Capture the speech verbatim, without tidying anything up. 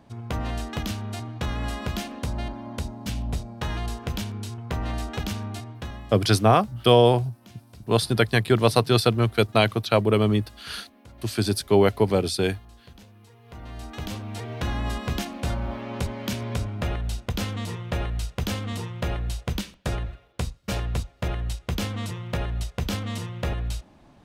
března do vlastně tak nějakého dvacátého sedmého května jako třeba budeme mít tu fyzickou jako verzi.